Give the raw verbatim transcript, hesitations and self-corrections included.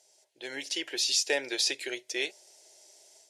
De multiples systèmes de sécurité